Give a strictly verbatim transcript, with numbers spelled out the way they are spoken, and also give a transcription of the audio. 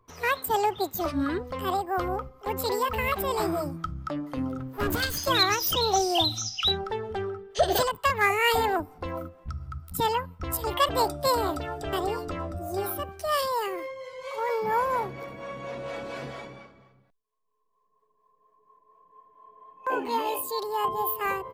हाँ चलो पिच्चू, अरे गोमू वो चिड़िया कहाँ चली गई? मुझे उसकी आवाज सुन रही है, मुझे लगता वहाँ है वो। चलो चलकर देखते हैं। अरे ये सब क्या है यहाँ? ओह नो, हो गया इस चिड़िया के साथ।